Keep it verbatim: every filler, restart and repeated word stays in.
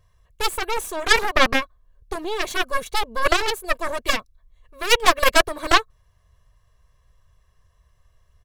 ते सगळं सोडा हो बाबा. तुम्ही अशा गोष्टी बोलायलाच नको होत्या. वेड लागलाय का तुम्हाला?